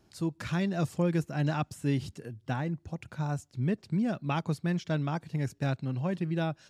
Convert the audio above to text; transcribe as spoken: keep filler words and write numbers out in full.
Zu Kein Erfolg ist eine Absicht, dein Podcast mit mir, Markus Mennstein, Marketing-Experten, und heute wieder